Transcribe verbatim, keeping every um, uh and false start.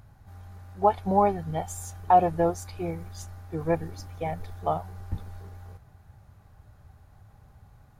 What more than this, out of those tears the rivers began to flow.